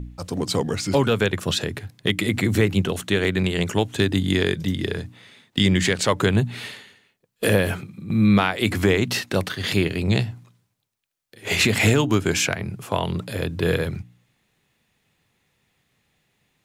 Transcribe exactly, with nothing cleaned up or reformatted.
Om het zo maar eens te oh, dat weet ik wel zeker. Ik, ik weet niet of de redenering klopt die, die, die, die je nu zegt zou kunnen. Uh, maar ik weet dat regeringen zich heel bewust zijn van uh, de